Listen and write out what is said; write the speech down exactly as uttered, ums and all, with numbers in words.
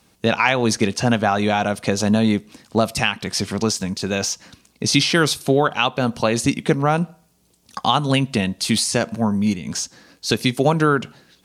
that I always get a ton of value out of, because I know you love tactics if you're listening to this, is he shares four outbound plays that you can run on LinkedIn to set more meetings. So if you've wondered,